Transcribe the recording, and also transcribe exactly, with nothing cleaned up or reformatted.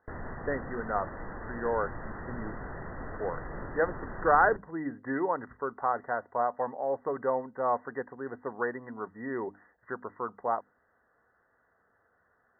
thank you enough for your continued support. If you haven't subscribed, please do on your preferred podcast platform. Also, don't uh, forget to leave us a rating and review if your preferred platform.